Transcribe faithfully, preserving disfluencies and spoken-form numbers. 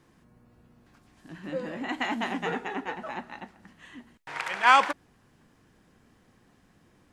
And now